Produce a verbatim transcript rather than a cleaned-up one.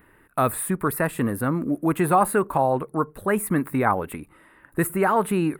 of supersessionism, which is also called replacement theology. This theology